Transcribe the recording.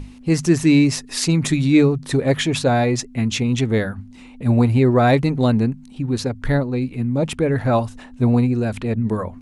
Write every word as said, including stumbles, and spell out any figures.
His disease seemed to yield to exercise and change of air, and when he arrived in London, he was apparently in much better health than when he left Edinburgh.